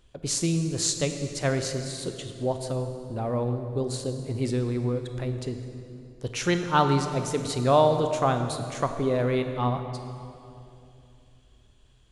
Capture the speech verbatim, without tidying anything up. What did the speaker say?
Have you seen the stately terraces such as Watteau and our own Wilson in his earlier works painted? The trim alleys exhibiting all the triumphs of Troppierian art?